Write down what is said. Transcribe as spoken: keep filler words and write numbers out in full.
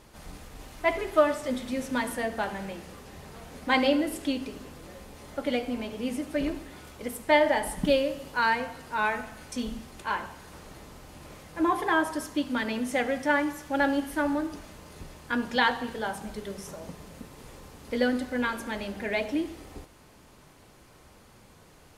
Let me first introduce myself by my name. My name is Kirti. Okay, let me make it easy for you. It is spelled as K I R T I. I'm often asked to speak my name several times when I meet someone. I'm glad people ask me to do so. They learn to pronounce my name correctly